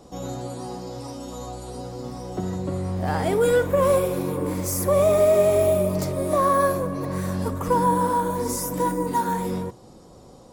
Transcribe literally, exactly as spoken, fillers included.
I will bring sweet love across the night.